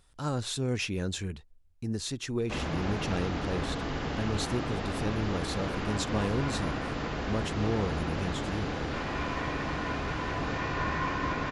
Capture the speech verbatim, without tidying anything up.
"Ah, sir," she answered, "in the situation in which I am placed, I must think of defending myself against my own self, much more than against you."